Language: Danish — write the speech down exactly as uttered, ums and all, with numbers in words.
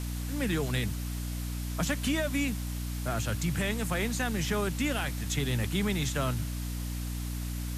en million ind. Og så giver vi altså de penge fra indsamlingsshowet direkte til energiministeren.